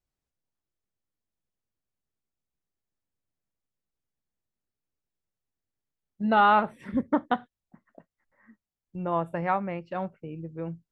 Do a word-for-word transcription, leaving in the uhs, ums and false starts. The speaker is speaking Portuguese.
Nossa, nossa, realmente é um filho, viu?